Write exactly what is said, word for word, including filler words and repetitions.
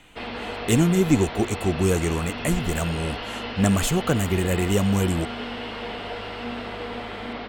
Ĩno nĩ thigũkũ ĩkũngũyagĩrwo nĩ Aithĩramu na macokanagĩrĩra rĩrĩa mweri